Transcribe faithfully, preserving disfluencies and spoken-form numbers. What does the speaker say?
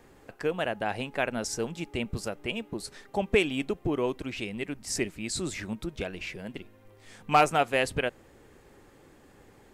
a Câmara da reencarnação de tempos a tempos, compelido por outro gênero de serviços junto de Alexandre. Mas na véspera